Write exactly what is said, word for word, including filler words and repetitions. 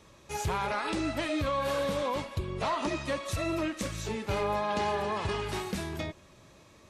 사랑해요. 다 함께 춤을 춥시다.